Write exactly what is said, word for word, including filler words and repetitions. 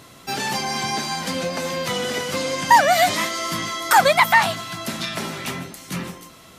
ごめんなさい。